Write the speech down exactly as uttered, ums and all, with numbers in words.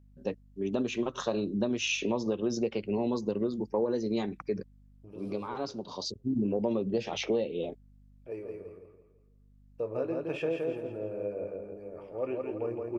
مش ده مش مدخل، ده مش مصدر رزقك، لكن هو مصدر رزقه، فهو لازم يعمل كده. ويبقى بالظبط. معاه ناس متخصصين، الموضوع ما يبقاش عشوائي يعني. ايوه ايوه. طب هل انت شايف ان آه، حوار الاونلاين